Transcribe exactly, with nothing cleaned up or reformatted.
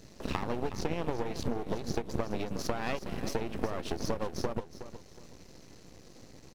Hollywood Sam is raced smoothly, sixth on the inside. Sagebrush is settled seventh.